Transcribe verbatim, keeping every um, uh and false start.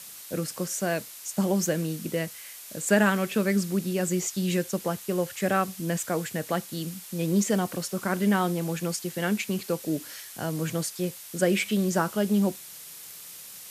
Rusko se stalo zemí, kde se ráno člověk zbudí a zjistí, že co platilo včera, dneska už neplatí. Mění se naprosto kardinálně možnosti finančních toků, možnosti zajištění základního